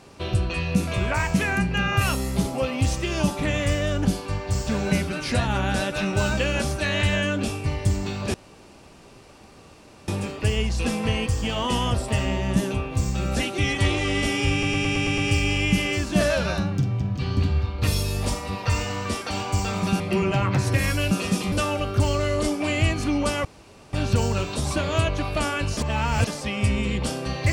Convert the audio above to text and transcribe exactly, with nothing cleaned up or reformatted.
Lighten up, well you still can. Don't even try to understand the place to make your stand. Take it easy. Well, I'm standing on the corner of Winslow, Arizona, such a fine sight to see.